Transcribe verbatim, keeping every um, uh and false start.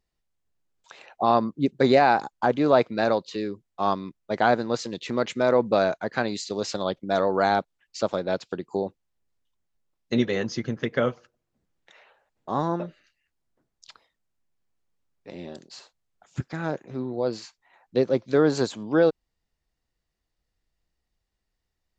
Um, y- but yeah, I do like metal too. Um, like I haven't listened to too much metal, but I kind of used to listen to like metal rap, stuff like that's pretty cool. Any bands you can think of? Um, bands. I forgot who was they like there was this really